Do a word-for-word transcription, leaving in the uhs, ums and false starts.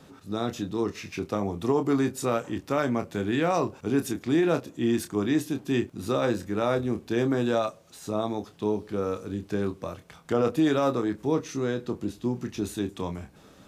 Znači doći će tamo drobilica i taj materijal reciklirati i iskoristiti za izgradnju temelja samog tog retail parka. Kada ti radovi počnu, eto, pristupit će se i tome.